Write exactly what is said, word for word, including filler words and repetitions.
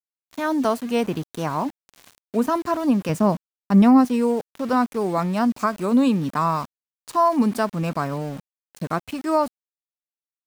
사연 더 소개해드릴게요. 오삼팔오님께서 안녕하세요. 초등학교 오 학년 박연우입니다. 처음 문자 보내봐요. 제가 피규어